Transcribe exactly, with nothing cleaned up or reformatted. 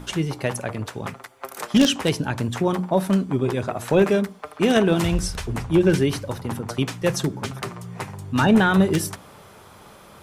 Ausschließlichkeitsagenturen. Hier sprechen Agenturen offen über ihre Erfolge, ihre Learnings und ihre Sicht auf den Vertrieb der Zukunft. Mein Name ist